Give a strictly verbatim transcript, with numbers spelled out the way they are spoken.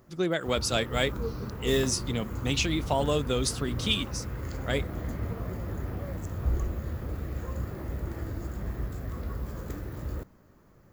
About your website, right, is, you know, make sure you follow those three keys, right?